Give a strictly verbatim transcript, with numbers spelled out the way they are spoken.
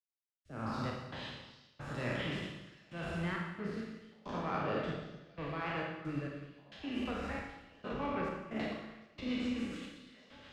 does not provide to provide us with the peace of the public.